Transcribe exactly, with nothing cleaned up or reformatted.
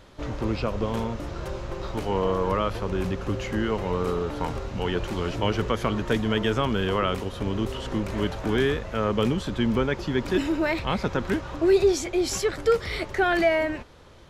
pour le jardin, pour euh, voilà, faire des, des clôtures, enfin euh, bon il y a tout, je ne vais pas faire le détail du magasin mais voilà grosso modo tout ce que vous pouvez trouver. Euh, bah nous c'était une bonne activité. Ouais. Hein, ça t'a plu? Oui, et surtout quand le...